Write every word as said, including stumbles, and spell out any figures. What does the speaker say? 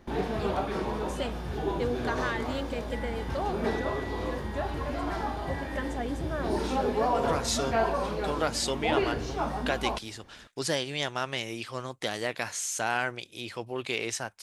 No sé, te buscas a alguien que, que te dé todo. Yo, yo, yo estoy cansadísima. Con razón, con razón mi mamá nunca te quiso. O sea, que mi mamá me dijo, no te vayas a casar, mi hijo, porque esa